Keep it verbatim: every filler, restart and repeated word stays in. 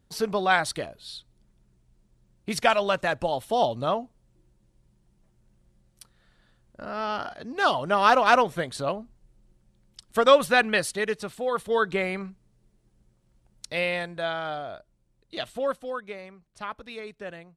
Nelson Velasquez. He's got to let that ball fall, no? Uh, no, no, I don't I don't think so. For those that missed it, it's a four four game. And, uh, yeah, four four game, top of the eighth inning.